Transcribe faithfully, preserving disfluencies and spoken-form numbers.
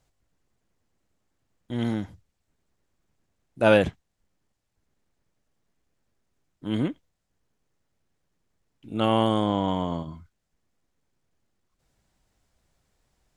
Mm, a ver. Ujú. No.